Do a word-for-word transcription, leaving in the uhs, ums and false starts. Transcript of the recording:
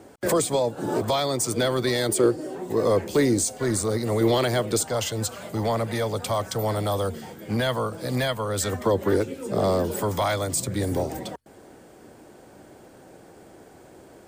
First of all, violence is never the answer. Uh, please, please, uh, you know, we want to have discussions. We want to be able to talk to one another. Never, never is it appropriate uh, for violence to be involved.